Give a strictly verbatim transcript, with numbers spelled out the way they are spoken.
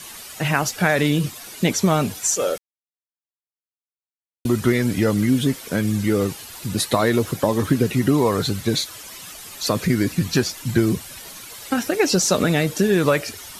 a house party next month. So between your music and your the style of photography that you do, or is it just something that you just do? I think it's just something I do. Like